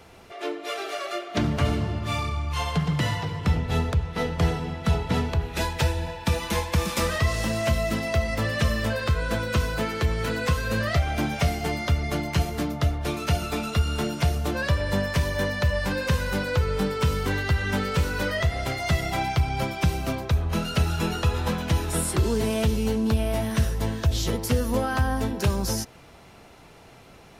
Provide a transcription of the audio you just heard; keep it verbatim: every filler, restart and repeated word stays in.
Sous les lumières, je te vois danser.